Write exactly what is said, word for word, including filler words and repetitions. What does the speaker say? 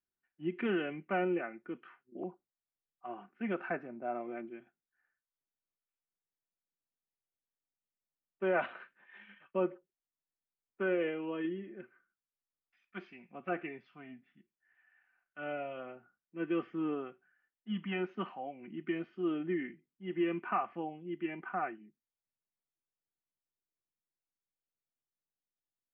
一个人搬两个图啊，这个太简单了，我感觉。对啊，我对我一不行，我再给你出一题，呃，那就是一边是红，一边是绿，一边怕风，一边怕雨。